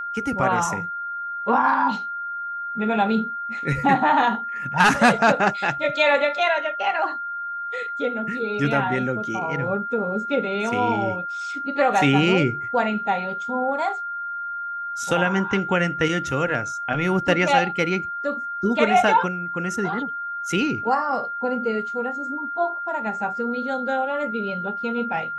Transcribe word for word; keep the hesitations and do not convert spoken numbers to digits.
¿Qué te parece? ¡Wow! ¡Wow! Dímelo a mí. Yo quiero, yo quiero, yo quiero. ¿Quién no quiere? Yo también Ay, lo por quiero. Favor, todos queremos. Sí. Pero gastamos sí. cuarenta y ocho horas. Solamente wow. en cuarenta y ocho horas. A mí me gustaría saber qué harías tú, tú con, esa, con, con ese dinero. Sí. Wow, cuarenta y ocho horas es muy poco para gastarse un millón de dólares viviendo aquí en mi país.